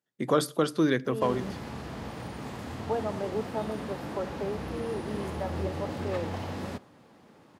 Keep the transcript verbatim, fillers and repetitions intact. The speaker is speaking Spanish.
¿Y cuál es cuál es tu director Y favorito? bueno, me gusta mucho Scorsese y también porque